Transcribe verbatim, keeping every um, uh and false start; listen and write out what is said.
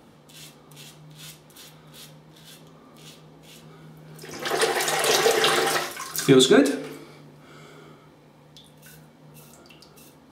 Feels good.